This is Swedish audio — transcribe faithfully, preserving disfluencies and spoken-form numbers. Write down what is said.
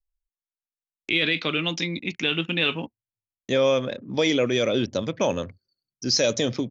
Erik, har du någonting ytterligare du funderar på? Ja, vad gillar du att göra utanför planen? Du säger att det är en fotboll